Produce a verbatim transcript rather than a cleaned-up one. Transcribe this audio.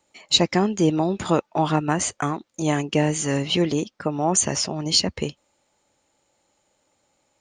Chacun des membres en ramasse un et un gaz violet commence à s'en échapper.